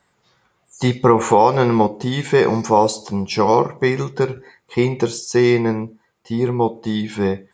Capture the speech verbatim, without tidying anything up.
Die profanen Motive umfassten Genrebilder, Kinderszenen, Tiermotive.